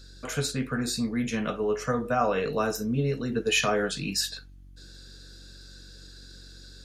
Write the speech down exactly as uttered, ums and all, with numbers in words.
The electricity-producing region of the Latrobe Valley lies immediately to the shire's east.